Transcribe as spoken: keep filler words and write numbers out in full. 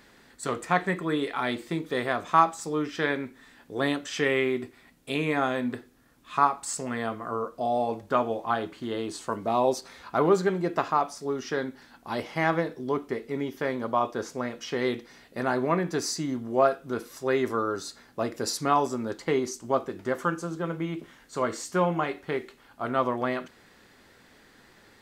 So technically, I think they have Hop Solution, Lampshade, and Hop Slam are all double I P As from Bell's. I was going to get the Hop Solution. I haven't looked at anything about this Lampshade, and I wanted to see what the flavors, like the smells and the taste, what the difference is going to be. So I still might pick another lamp.